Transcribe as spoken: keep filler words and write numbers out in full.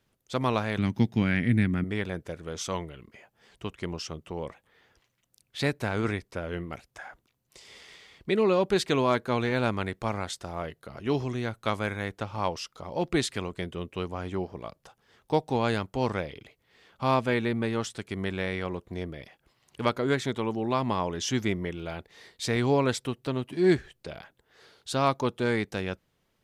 Samalla heillä on koko ajan enemmän mielenterveysongelmia. Tutkimus on tuore. Setä yrittää ymmärtää. Minulle opiskeluaika oli elämäni parasta aikaa. Juhlia, kavereita, hauskaa. Opiskelukin tuntui vain juhlalta. Koko ajan poreili. Haaveilimme jostakin, mille ei ollut nimeä. Ja vaikka yhdeksänkymmentäluvun lama oli syvimmillään, se ei huolestuttanut yhtään. Saako töitä ja